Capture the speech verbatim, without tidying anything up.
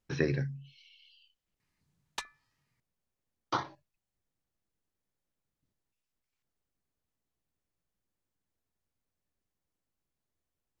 Caseira.